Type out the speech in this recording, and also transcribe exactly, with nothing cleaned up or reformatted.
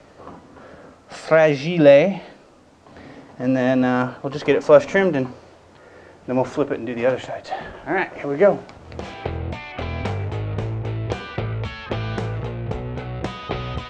fragile. And then uh, we'll just get it flush trimmed, and then we'll flip it and do the other sides. All right, here we go.